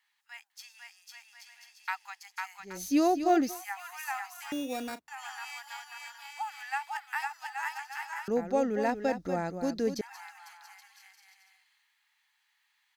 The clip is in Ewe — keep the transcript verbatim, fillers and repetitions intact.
siwo bɔlu wɔna lo bɔlu la ƒe ɖɔa godo dze